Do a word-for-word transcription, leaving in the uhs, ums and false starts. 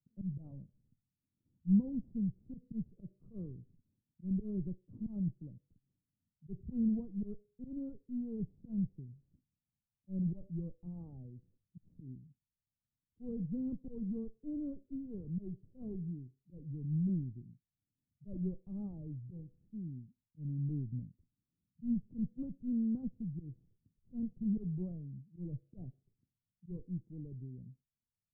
imbalance. Motion sickness occurs when there is a conflict between what your inner ear senses and what your eyes see. For example, your inner ear may tell you that you're moving, but your eyes don't see any movement. These conflicting messages sent to your brain will affect your equilibrium.